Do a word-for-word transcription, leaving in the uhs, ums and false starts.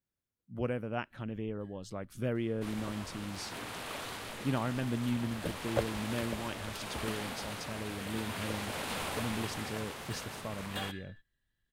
whatever that kind of era was, like very early nineties. You know, I remember Newman and Good Deal and the Mary Whitehouse Experience on telly and Liam Payne. I remember listening to Fist of Fun on the radio.